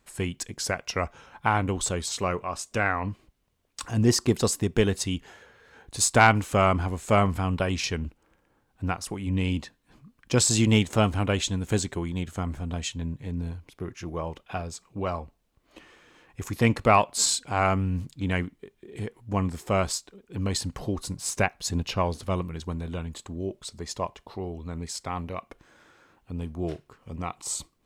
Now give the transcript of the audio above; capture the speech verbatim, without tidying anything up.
feet, et cetera, and also slow us down. And this gives us the ability to stand firm, have a firm foundation, and that's what you need. Just as you need firm foundation in the physical, you need a firm foundation in, in the spiritual world as well. If we think about, um, you know, one of the first and most important steps in a child's development is when they're learning to walk. So they start to crawl and then they stand up and they walk. And that's